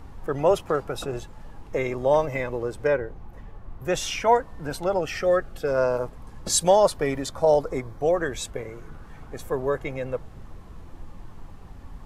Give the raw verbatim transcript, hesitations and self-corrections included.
For most purposes, a long handle is better. This short, this little short, uh, small spade is called a border spade. It's for working in the